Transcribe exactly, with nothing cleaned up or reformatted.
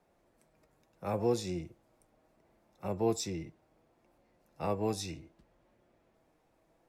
아버지, 아버지, 아버지.